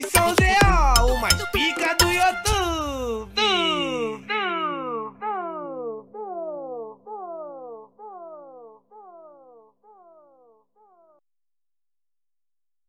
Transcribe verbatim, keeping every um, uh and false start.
São Zé O, o mais pica do YouTube.